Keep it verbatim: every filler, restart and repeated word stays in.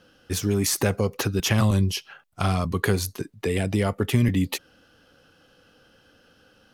is really step up to the challenge uh, because th- they had the opportunity to